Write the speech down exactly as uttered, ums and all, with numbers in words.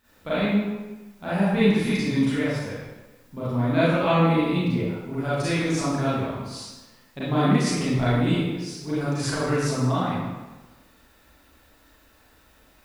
Fine, I have been defeated in Trieste, but my naval army in India will have taken some galleons, and my Mexican pioneers will have discovered some mine.